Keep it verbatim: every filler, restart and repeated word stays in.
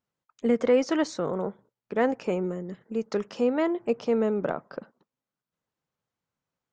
Le tre isole sono: Grand Cayman, Little Cayman e Cayman Brac.